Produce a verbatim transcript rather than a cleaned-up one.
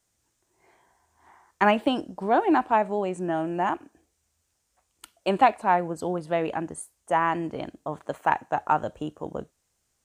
And I think growing up, I've always known that. In fact, I was always very understanding of the fact that other people were